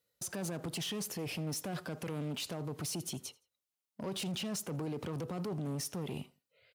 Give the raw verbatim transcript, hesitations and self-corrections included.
рассказы о путешествиях и местах, которые он мечтал бы посетить. Очень часто были правдоподобные истории.